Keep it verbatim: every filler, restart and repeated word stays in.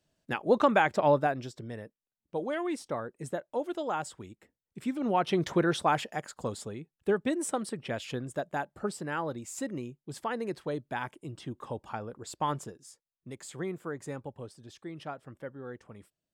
Now, we'll come back to all of that in just a minute. But where we start is that over the last week, if you've been watching Twitter slash X closely, there have been some suggestions that that personality, Sydney, was finding its way back into Copilot responses. Nick Serene, for example, posted a screenshot from February twenty-fourth